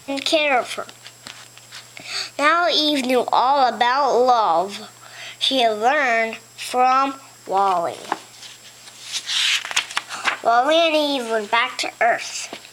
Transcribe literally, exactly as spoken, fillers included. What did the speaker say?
and care for. Now Eve knew all about love. She had learned from Wall-E. Wall-E and Eve went back to Earth.